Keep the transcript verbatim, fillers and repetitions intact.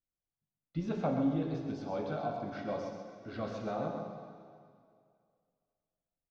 Diese Familie ist bis heute auf dem Schloss Josselin